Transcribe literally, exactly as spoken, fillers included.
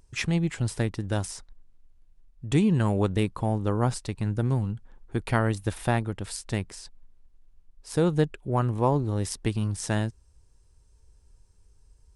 which may be translated thus: Do you know what they call the rustic in the moon, who carries the faggot of sticks? So that one, vulgarly speaking, says,